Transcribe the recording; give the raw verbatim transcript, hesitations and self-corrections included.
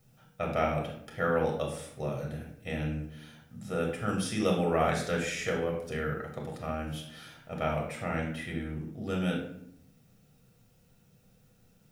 about peril of flood, and the term sea level rise does show up there a couple times about trying to limit